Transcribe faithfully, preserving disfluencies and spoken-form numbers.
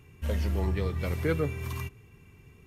Также будем делать торпеду.